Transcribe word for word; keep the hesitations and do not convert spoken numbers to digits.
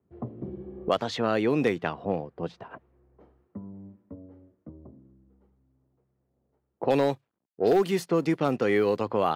私は読んでいた本を閉じた。このオーギュスト・デュパンという男は